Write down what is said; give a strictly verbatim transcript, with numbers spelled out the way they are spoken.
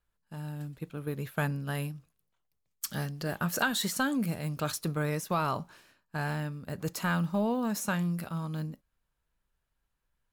Um, people are really friendly. And uh, I've actually sang it in Glastonbury as well. Um, at the town hall, I sang on an